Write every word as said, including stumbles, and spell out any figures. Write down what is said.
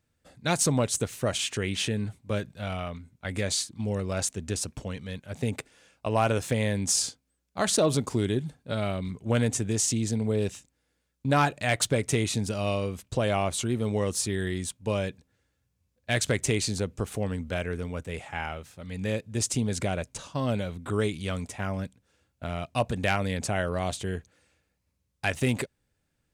not so much the frustration, but um, I guess more or less the disappointment. I think a lot of the fans, ourselves included, um, went into this season with not expectations of playoffs or even World Series, but expectations of performing better than what they have. I mean, they, this team has got a ton of great young talent uh, up and down the entire roster. I think